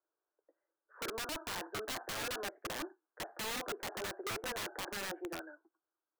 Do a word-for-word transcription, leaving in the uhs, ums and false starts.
Formava part d'un retaule més gran que estava ubicat a l'església del Carme de Girona.